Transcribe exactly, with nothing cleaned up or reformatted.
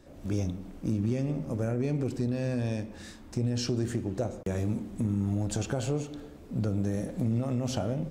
bien. Y bien, operar bien, pues tiene, tiene su dificultad. Y hay muchos casos donde no, no saben.